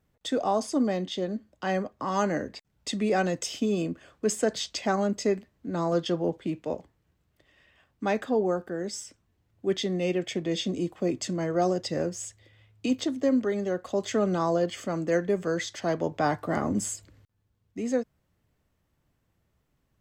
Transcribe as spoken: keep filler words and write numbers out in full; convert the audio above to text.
to also mention I am honored to be on a team with such talented, knowledgeable people. My co-workers, which in Native tradition equate to my relatives, each of them bring their cultural knowledge from their diverse tribal backgrounds. These are